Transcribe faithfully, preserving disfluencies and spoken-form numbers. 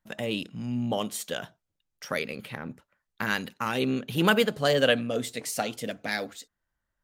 a monster training camp, and I'm he might be the player that I'm most excited about